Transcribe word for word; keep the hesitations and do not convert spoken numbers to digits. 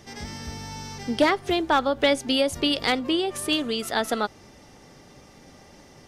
Gap frame, PowerPress, B S P and B X series are some of